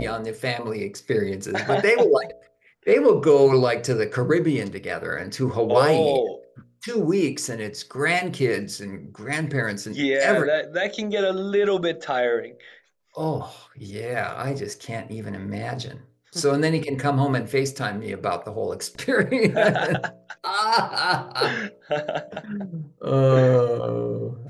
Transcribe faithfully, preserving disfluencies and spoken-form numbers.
on the family experiences, but they will like they will go like to the Caribbean together and to Hawaii. Oh. Two weeks, and it's grandkids and grandparents and Yeah, ever. that that can get a little bit tiring. Oh, yeah, I just can't even imagine. So, and then he can come home and FaceTime me about the whole experience. Oh,